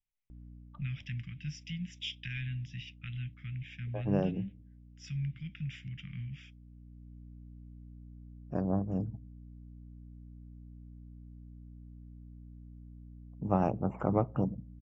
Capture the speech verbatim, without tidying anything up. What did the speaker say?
Nach dem Gottesdienst stellen sich alle Konfirmanden zum Gruppenfoto auf. Vai, vai ficar bacana.